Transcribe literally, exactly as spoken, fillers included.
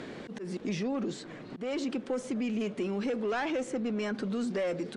e juros, desde que possibilitem o regular recebimento dos débitos